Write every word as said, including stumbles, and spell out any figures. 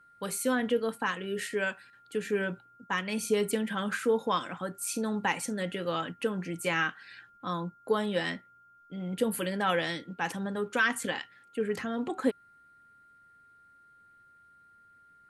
我希望这个法律是就是把那些经常说谎然后欺弄百姓的这个政治家嗯官员嗯政府领导人把他们都抓起来，就是他们不可以